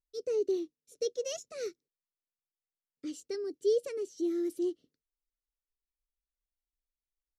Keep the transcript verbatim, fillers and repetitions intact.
みたいで素敵でした。明日も小さな幸せ。